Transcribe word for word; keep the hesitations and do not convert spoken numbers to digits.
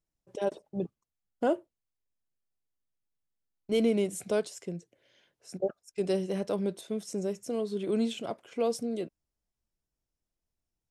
Der hat mit. Hä? Nee, nee, nee, das ist ein deutsches Kind. Das ist ein deutsches Kind. Der, der hat auch mit fünfzehn, sechzehn oder so die Uni schon abgeschlossen. Jetzt,